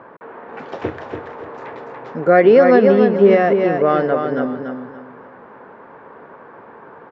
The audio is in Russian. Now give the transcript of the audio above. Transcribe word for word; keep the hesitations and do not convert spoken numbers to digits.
Горела Лидия Ивановна.